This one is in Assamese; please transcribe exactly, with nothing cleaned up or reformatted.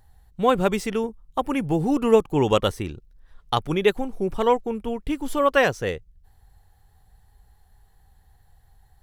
মই ভাবিছিলোঁ আপুনি বহু দূৰত ক'ৰবাত আছিল। আপুনি দেখোন সোঁফালৰ কোণটোৰ ঠিক ওচৰতে আছে।